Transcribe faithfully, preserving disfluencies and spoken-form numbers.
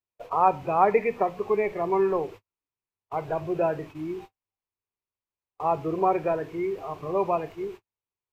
ఆ దాడికి తట్టుకునే క్రమంలో ఆ డబ్బు దాడికి, ఆ దుర్మార్గాలకి, ఆ ప్రలోభాలకి